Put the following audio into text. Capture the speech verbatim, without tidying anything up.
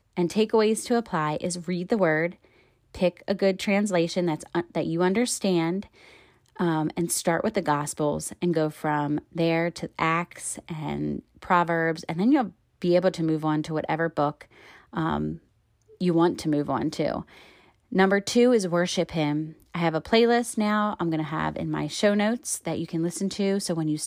And takeaways to apply is read the word, pick a good translation that's uh, that you understand, um, and start with the Gospels and go from there to Acts and Proverbs, and then you'll be able to move on to whatever book um, you want to move on to. Number two is worship Him. I have a playlist now I'm going to have in my show notes that you can listen to. So when you